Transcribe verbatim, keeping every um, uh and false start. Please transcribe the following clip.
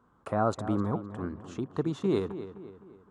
Cows to be milked and sheep to be sheared.